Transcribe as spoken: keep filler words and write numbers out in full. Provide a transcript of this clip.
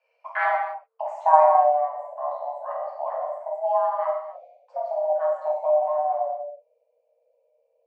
I'm extraordinarily nervous about this. I'm nervous because we all have touch of imposter syndrome, and